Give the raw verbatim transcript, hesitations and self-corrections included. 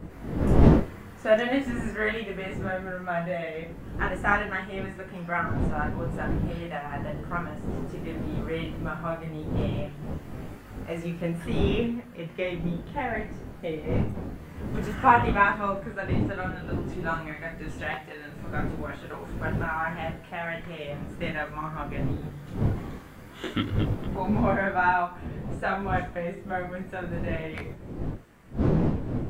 So I don't know if this is really the best moment of my day. I decided my hair was looking brown, so I bought some hair dye that promised to give me red mahogany hair. As you can see, it gave me carrot hair, which is partly my fault because I left it on a little too long. I got distracted and forgot to wash it off, but now I have carrot hair instead of mahogany. For more of our somewhat best moments of the day.